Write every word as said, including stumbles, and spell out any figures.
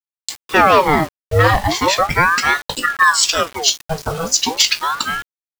However, not all contact is established as the hosting stronger.